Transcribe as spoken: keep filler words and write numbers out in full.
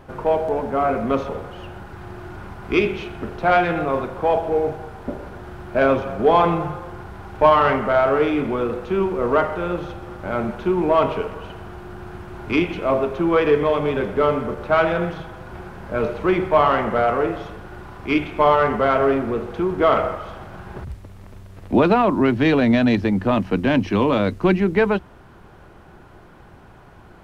corporal guided missiles. Each battalion of the corporal has one firing battery with two erectors and two launchers. Each of the two eighty millimeter gun battalions has three firing batteries, each firing battery with two guns. Without revealing anything confidential, uh, could you give us